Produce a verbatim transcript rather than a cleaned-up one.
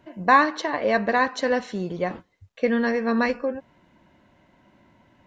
Bacia e abbraccia la figlia, che non aveva mai conosciuto.